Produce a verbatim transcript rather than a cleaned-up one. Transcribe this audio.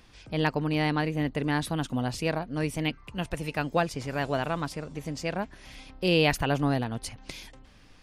en la Comunidad de Madrid en determinadas zonas como la Sierra, no dicen, no especifican cuál, si Sierra de Guadarrama, sierra, dicen Sierra, eh, hasta las nueve de la noche.